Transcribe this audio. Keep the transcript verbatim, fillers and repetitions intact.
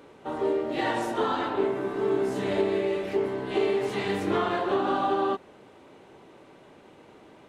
Yes, my music, it is my love.